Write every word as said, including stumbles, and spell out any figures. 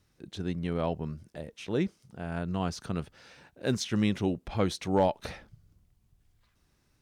to the new album, actually. Uh, nice kind of instrumental post-rock.